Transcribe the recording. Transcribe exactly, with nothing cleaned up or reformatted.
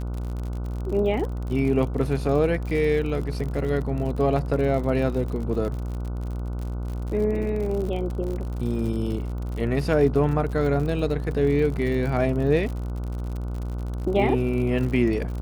¿Ya? Y los procesadores, que es la que se encarga de como todas las tareas variadas del computador. Mm, ya entiendo. Y en esa hay dos marcas grandes en la tarjeta de video, que es A M D, ¿ya?, y Nvidia.